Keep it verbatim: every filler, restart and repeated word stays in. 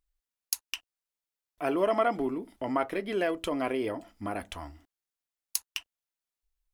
Aluora marambulu omakre gi lew tong' ariyo maratong'.